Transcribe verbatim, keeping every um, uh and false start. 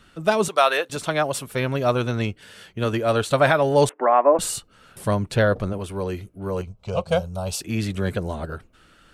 That was about it. Just hung out with some family other than the, you know, the other stuff. I had a Los Bravos from Terrapin that was really, really good. Okay. A nice, easy drinking lager.